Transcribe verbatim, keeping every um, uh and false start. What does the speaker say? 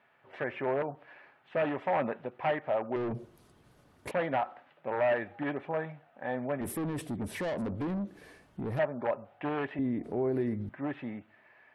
fresh oil. So you'll find that the paper will clean up the lathe beautifully, and when you're finished you can throw it in the bin. You haven't got dirty, oily, gritty